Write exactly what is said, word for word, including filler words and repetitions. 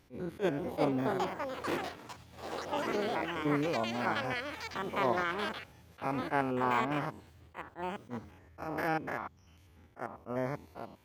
นี่ออกมาทำการล้างทำการล้างทำการ